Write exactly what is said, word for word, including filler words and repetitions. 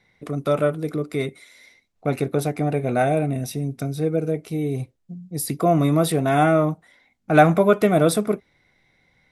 de pronto ahorrar de lo que cualquier cosa que me regalaran y así. Entonces, es verdad que estoy como muy emocionado. A la vez un poco temeroso